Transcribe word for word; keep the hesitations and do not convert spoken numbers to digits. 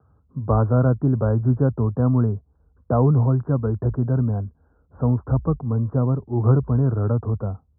बाजारातील बायजूच्या तोट्यामुळे टाऊन हॉलच्या बैठकीदरम्यान संस्थापक मंचावर उघडपणे रडत होता.